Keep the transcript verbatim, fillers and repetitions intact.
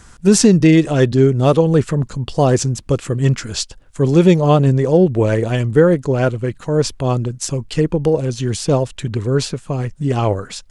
This indeed I do not only from complaisance but from interest, for living on in the old way I am very glad of a correspondent so capable as yourself to diversify the hours.